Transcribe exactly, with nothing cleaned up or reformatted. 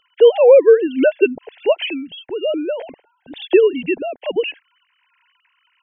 Phil, however, his method functions without a note, and still he did not publish it.